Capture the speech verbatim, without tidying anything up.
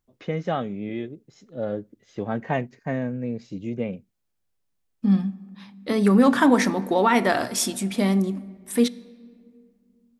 偏向于喜呃喜欢看看那个喜剧电影。嗯，呃，有没有看过什么国外的喜剧片？你非常